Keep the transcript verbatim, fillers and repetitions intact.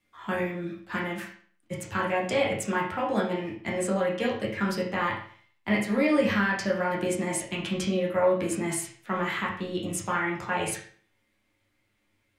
home kind of, it's part of our debt, it's my problem, and, and there's a lot of guilt that comes with that. And it's really hard to run a business and continue to grow a business from a happy, inspiring place.